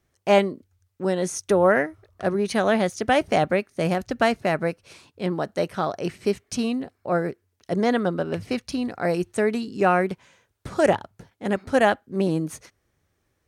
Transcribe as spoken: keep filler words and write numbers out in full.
And when a store, a retailer has to buy fabric, they have to buy fabric in what they call a fifteen or a minimum of a fifteen or a thirty yard put up. And a put up means